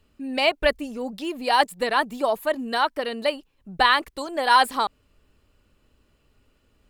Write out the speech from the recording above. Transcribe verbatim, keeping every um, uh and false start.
ਮੈਂ ਪ੍ਰਤੀਯੋਗੀ ਵਿਆਜ ਦਰਾਂ ਦੀ ਔਫ਼ਰ ਨਾ ਕਰਨ ਲਈ ਬੈਂਕ ਤੋਂ ਨਾਰਾਜ਼ ਹਾਂ।